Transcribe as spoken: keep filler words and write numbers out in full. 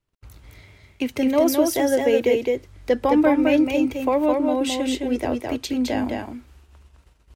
If the, if nose, the nose was elevated, elevated the bomber, the bomber maintained forward motion without, without pitching down. down.